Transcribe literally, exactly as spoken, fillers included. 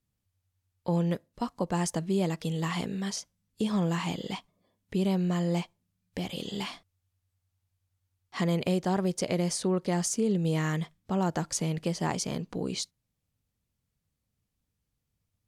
On pakko päästä vieläkin lähemmäs, ihan lähelle, pidemmälle, perille. Hänen ei tarvitse edes sulkea silmiään palatakseen kesäiseen puistoon.